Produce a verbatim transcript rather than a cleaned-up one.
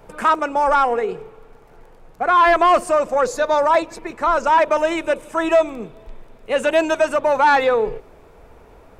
common morality. But I am also for civil rights because I believe that freedom is an indivisible value.